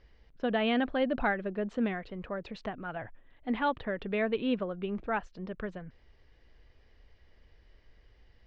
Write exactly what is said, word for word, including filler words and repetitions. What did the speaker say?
So Diana played the part of a good Samaritan towards her stepmother, and helped her to bear the evil of being thrust into prison.